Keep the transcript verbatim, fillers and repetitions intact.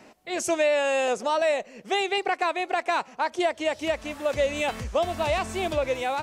Isso mesmo, Ale. Vem, vem pra cá, vem pra cá. Aqui, aqui, aqui, aqui, blogueirinha. Vamos lá, é assim, blogueirinha.